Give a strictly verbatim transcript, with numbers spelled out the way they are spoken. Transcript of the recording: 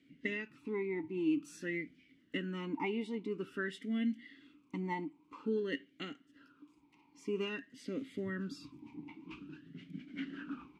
back through your beads. So you're, and then I usually do the first one and then pull it up. See that? So it forms.